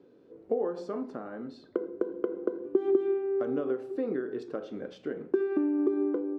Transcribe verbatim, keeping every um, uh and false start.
Or sometimes another finger is touching that string.